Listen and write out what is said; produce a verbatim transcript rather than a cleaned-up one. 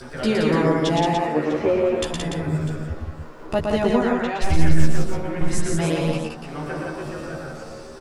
Dear Lord Jack would quote too, but there were adjustments made.